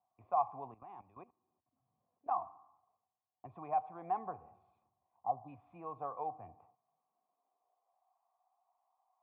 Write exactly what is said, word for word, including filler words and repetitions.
a soft, woolly lamb, do we? No. And so we have to remember this as these seals are opened.